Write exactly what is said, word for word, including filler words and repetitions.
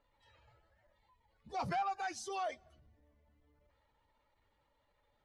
Novela das oito.